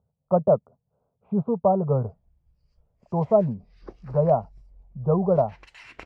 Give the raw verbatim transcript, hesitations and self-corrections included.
Cuttack, शिशुपालगड, Tosali, Gaya, Jaugada,